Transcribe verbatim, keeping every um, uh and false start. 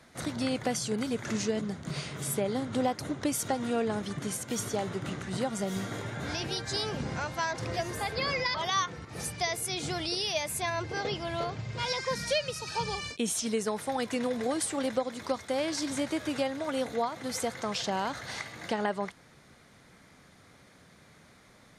Intriguer et passionner les plus jeunes, celle de la troupe espagnole invitée spéciale depuis plusieurs années. Les Vikings, enfin un truc comme espagnol là. Voilà, c'était assez joli et assez un peu rigolo. Ah, les costumes, ils sont trop beaux. Et si les enfants étaient nombreux sur les bords du cortège, ils étaient également les rois de certains chars, car l'aventure